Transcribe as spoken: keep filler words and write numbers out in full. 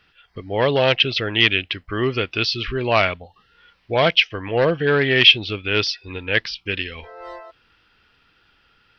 but more launches are needed to prove that this is reliable. Watch for more variations of this in the next video.